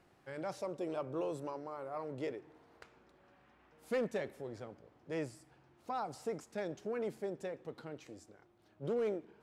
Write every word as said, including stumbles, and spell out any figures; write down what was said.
And that's something that blows my mind. I don't get it. Fintech, for example. There's five, six, ten, twenty fintech per countries now, doing